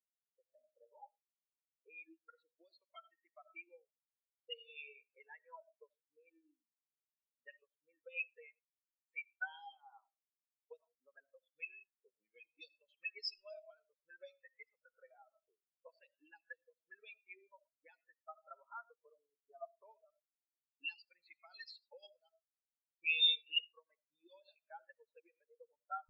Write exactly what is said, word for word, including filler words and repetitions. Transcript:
que se entregó. El presupuesto participativo del año dos mil, del dos mil veinte se está, bueno, lo del dos mil veinte, dos mil diecinueve para el dos mil veinte, eso se entregaba. Entonces, las del dos mil veintiuno ya se están trabajando, fueron iniciadas todas. Las principales obras que le prometió el alcalde José Bienvenido Montano